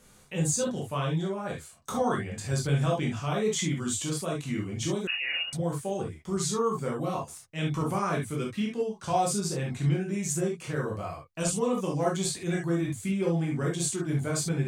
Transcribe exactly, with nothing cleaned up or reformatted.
and simplifying your life. Corient has been helping high achievers just like you enjoy their more fully, preserve their wealth, and provide for the people, causes, and communities they care about. As one of the largest integrated fee-only registered investment